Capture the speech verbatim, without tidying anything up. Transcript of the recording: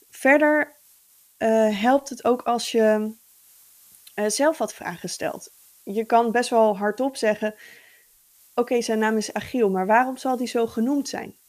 Verder uh, helpt het ook als je uh, zelf wat vragen stelt. Je kan best wel hardop zeggen: oké, zijn naam is Achiel, maar waarom zal die zo genoemd zijn?